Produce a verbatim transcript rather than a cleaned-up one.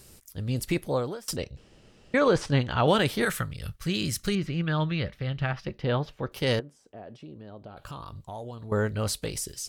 It means people are listening. If you're listening, I want to hear from you. Please, please email me at fantastic tales for kids at gmail dot com. All one word, no spaces.